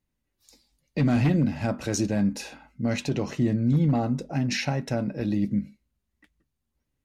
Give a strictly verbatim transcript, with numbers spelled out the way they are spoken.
Immerhin, Herr Präsident, möchte doch hier niemand ein Scheitern erleben.